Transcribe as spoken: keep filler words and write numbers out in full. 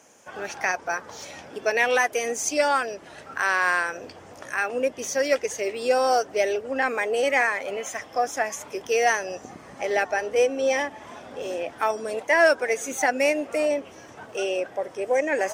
no escapa. Y poner la atención a, a un episodio que se vio de alguna manera en esas cosas que quedan en la pandemia, eh, aumentado precisamente eh, porque, bueno, la